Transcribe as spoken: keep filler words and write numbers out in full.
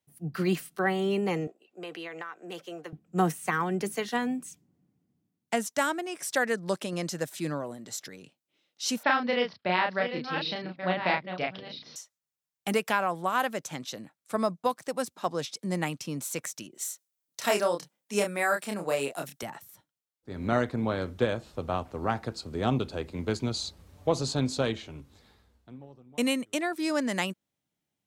grief brain and maybe you're not making the most sound decisions. As Dominique started looking into the funeral industry, she found that its bad reputation went back decades. And it got a lot of attention from a book that was published in the nineteen sixties, titled The American Way of Death. The American Way of Death, about the rackets of the undertaking business, was a sensation. And more than one in an interview in the nineteen